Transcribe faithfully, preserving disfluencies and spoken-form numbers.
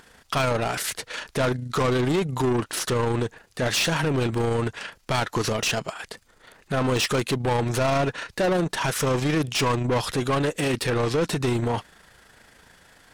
قرار است در گالری گولدستون در شهر ملبورن برگزار شود. نمایشگاهی که بامزر در آن تصاویر جانباختگان اعتراضات دیماه